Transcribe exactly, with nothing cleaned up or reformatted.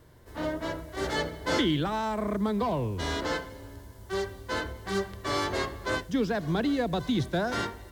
Pilar Mangol. Josep Maria Batista